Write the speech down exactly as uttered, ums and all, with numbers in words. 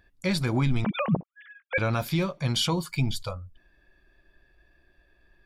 Es de Wilmington, pero nació en South Kingstown.